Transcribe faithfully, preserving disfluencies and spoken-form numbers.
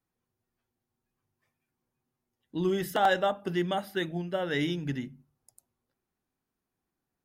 Luisa era prima segunda de Ingrid.